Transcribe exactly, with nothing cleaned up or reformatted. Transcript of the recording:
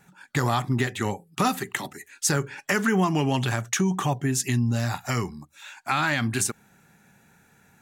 go out and get your perfect copy. So everyone will want to have two copies in their home. I am disappointed.